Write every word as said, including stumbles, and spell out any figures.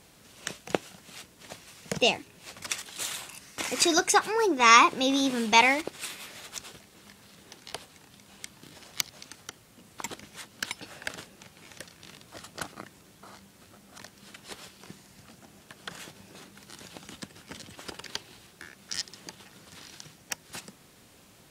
There. It should look something like that, maybe even better.